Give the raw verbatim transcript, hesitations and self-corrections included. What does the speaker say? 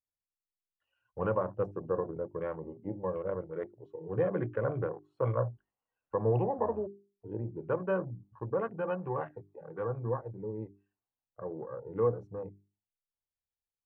ونبعت ناس تتدرب هناك ونعمل ونجيب ميه ونعمل مراكب وصور ونعمل الكلام ده، خصوصا فموضوع برضه غريب جدا. ده ده خد بالك ده بند واحد، يعني ده بند واحد اللي هو ايه، او اللي هو الاسماء.